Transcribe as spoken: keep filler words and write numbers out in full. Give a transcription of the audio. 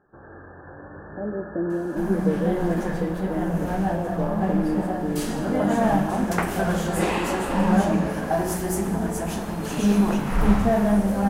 Anderson went into the radio station and telegraphed the news to